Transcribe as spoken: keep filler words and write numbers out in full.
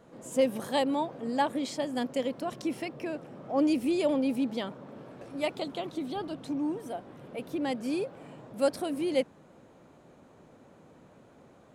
C'est vraiment la richesse d'un territoire qui fait qu'on y vit et on y vit bien. Il y a quelqu'un qui vient de Toulouse et qui m'a dit « Votre ville est